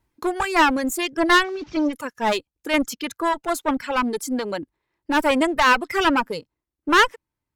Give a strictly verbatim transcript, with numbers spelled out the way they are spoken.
गुमैया मोनसे गोनां मिटिंनि थाखाय ट्रेन टिकेटखौ पस्टप'न खालामनो थिनदोंमोन, नाथाय नों दाबो खालामाखै। मा